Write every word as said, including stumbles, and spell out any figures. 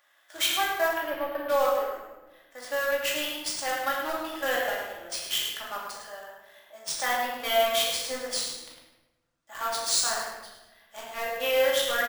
So she went back to him up and ordered that her retreat down my lonely further he should come up to her, and standing there she still listened. The house was silent, and her ears were